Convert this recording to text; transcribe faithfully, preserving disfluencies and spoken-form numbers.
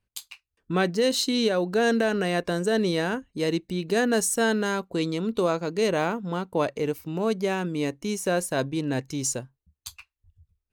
Majeshi ya Uganda na ya Tanzania yalipigana sana kwenye mto wa Kagera mwaka wa elfu moja mia tisa sabini na tisa.